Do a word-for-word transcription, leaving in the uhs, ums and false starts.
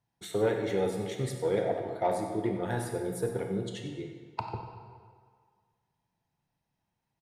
Busové i železniční spoje a prochází tudy mnohé silnice první třídy.